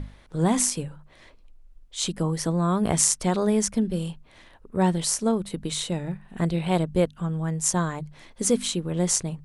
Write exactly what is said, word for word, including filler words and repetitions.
"Bless you." She goes along as steadily as can be, rather slow to be sure, and her head a bit on one side, as if she were listening.